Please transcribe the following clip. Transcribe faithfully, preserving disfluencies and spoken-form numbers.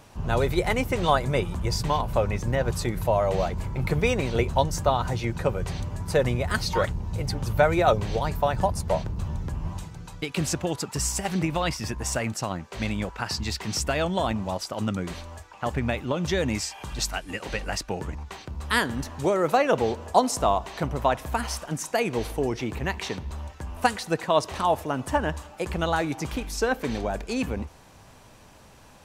Now, if you're anything like me, your smartphone is never too far away, and conveniently OnStar has you covered, turning your Astra into its very own Wi-Fi hotspot. It can support up to seven devices at the same time, meaning your passengers can stay online whilst on the move, helping make long journeys just that little bit less boring. And where available, OnStar can provide fast and stable four G connection. Thanks to the car's powerful antenna, it can allow you to keep surfing the web even